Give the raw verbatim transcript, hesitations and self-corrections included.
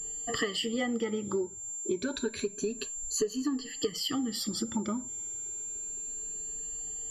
D'après Julian Gallego et d'autres critiques, ces identifications ne sont cependant